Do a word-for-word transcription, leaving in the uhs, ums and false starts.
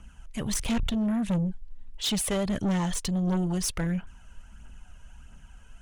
"It was Captain Mervyn," she said at last in a low whisper.